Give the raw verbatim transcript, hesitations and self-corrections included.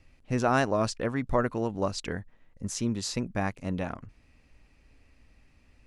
His eye lost every particle of luster and seemed to sink back and down.